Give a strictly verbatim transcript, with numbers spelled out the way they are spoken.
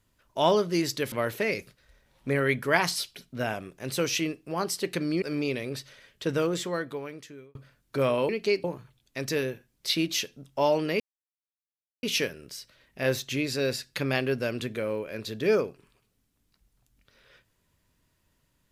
All of these different of our faith. Mary grasped them, and so she wants to communicate the meanings to those who are going to go communicate and to teach all nations, as Jesus commanded them to go and to do.